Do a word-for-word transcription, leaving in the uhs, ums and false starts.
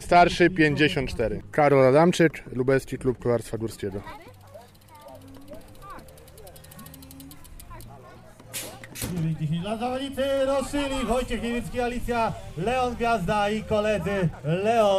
Starszy pięćdziesiąt cztery. Karol Adamczyk, Lubelski Klub Kolarstwa Górskiego. Dla zawodnicy ruszyli Wojciech Niemiecki, Alicja, Leon Gwiazda i koledzy Leon.